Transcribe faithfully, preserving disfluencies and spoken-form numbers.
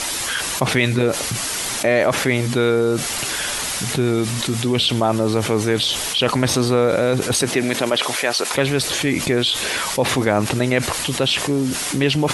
ao fim de é ao fim de, de, de duas semanas a fazeres, já começas a, a, a sentir muita mais confiança, porque às vezes tu ficas ofegante, nem é porque tu estás mesmo